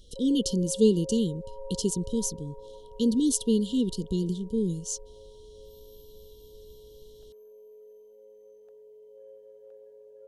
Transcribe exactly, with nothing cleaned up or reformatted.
If Arnotton is really damp, it is impossible, and must be inhabited by little boys.